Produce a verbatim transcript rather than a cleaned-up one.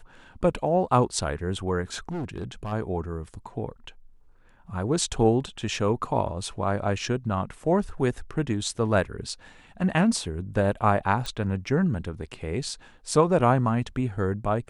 but all outsiders were excluded by order of the court. I was told to show cause why I should not forthwith produce the letters, and answered that I asked an adjournment of the case so that I might be heard by